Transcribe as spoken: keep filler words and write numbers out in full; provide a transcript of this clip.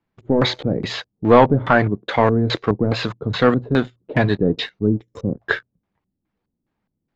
fourth place, well behind Victoria's Progressive Conservative candidate Lee Clark.